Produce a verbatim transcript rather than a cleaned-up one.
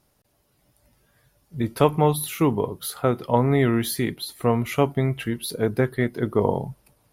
The topmost shoebox held only receipts from shopping trips a decade ago.